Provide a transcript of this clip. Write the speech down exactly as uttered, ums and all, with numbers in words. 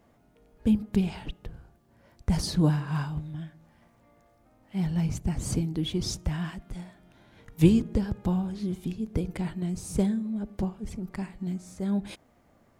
bem perto da sua alma. Ela está sendo gestada, vida após vida, encarnação após encarnação.